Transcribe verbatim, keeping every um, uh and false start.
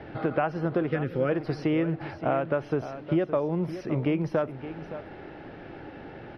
Das ist natürlich eine Freude zu sehen, dass es hier bei uns im Gegensatz